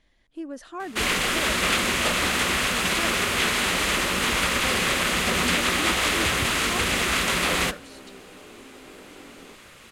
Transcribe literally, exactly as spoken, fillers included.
He was hardly prepared.